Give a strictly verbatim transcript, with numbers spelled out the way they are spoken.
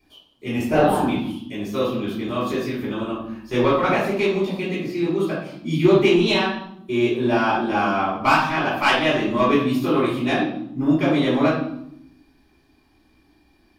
En Estados Ajá. Unidos, en Estados Unidos, que no sé si el fenómeno sea igual por acá. Sé que hay mucha gente que sí le gusta. Y yo tenía eh, la, la baja, la falla de no haber visto el original. Nunca me llamó la